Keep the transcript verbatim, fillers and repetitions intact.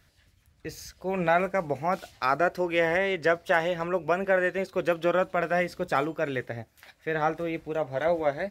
इसको नल का बहुत आदत हो गया है, जब चाहे हम लोग बंद कर देते हैं इसको, जब ज़रूरत पड़ता है इसको चालू कर लेता है। फिलहाल तो ये पूरा भरा हुआ है।